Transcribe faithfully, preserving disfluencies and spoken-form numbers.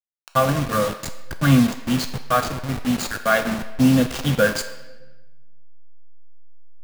Bolingbroke claims these could possibly be surviving Queen of Sheba's